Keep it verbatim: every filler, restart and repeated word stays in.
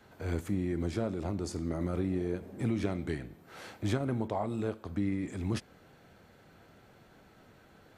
في مجال الهندسة المعمارية له جانبين، جانب متعلق بالمش